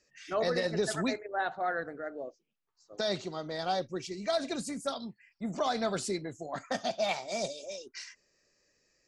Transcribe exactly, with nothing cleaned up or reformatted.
Nobody and then this week, made me laugh harder than Greg Wilson. So. Thank you, my man. I appreciate it. You guys are going to see something you've probably never seen before.